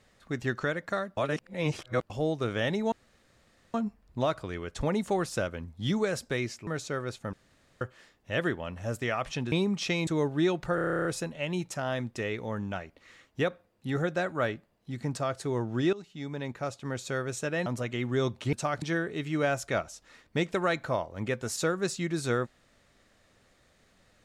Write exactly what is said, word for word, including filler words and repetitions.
with your credit card? Get a hold of anyone? Luckily, with twenty-four seven U S-based customer service from everyone has the option to name change to a real person anytime, day or night. Yep, you heard that right. You can talk to a real human in customer service at any. Sounds like a real game changer if you ask us. Make the right call and get the service you deserve.